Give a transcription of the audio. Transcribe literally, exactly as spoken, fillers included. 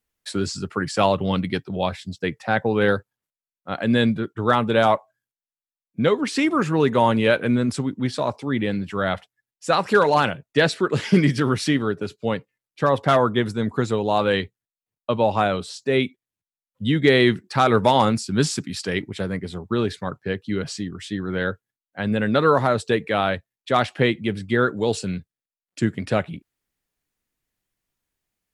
So this is a pretty solid one to get the Washington State tackle there. Uh, and then to, to round it out, no receivers really gone yet. And then so we, we saw three to end the draft. South Carolina desperately needs a receiver at this point. Charles Power gives them Chris Olave of Ohio State. You gave Tyler Vaughns to Mississippi State, which I think is a really smart pick, U S C receiver there. And then another Ohio State guy, Josh Pate, gives Garrett Wilson to Kentucky.